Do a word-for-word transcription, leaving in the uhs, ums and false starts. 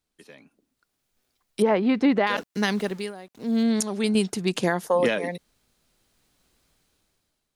everything. Yeah, you do that, that and I'm going to be like, mm, we need to be careful yeah. here.